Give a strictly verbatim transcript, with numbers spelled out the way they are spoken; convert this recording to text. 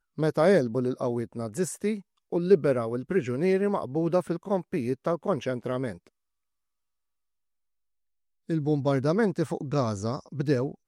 meta għelbu lill-qawwiet Nazisti u lliberaw il-priġunieri maqbuda fil-kompijiet tal-konċentrament. Il-bombardamenti fuq Gaza bdew